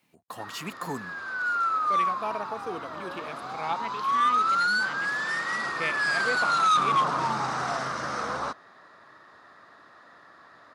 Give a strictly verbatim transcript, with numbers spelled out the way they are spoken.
ของชีวิตคุณสวัสดีครับต้อนรับเข้าสู่ ดับเบิลยู ที เอฟ ครับสวัสดีค่ะอยู่กับน้ำหวานนะคะโอเคแล้วที่สองอาทิตย์